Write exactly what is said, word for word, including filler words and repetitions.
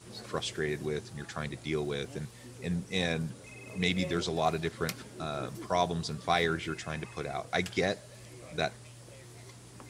frustrated with and you're trying to deal with, and and and maybe there's a lot of different uh, problems and fires you're trying to put out. I get that